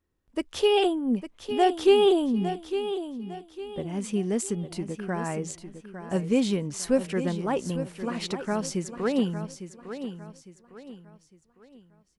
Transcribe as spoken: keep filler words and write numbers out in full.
The king! The king! The king! The king! The king! But as he listened to the cries, a vision swifter than lightning flashed across his brain.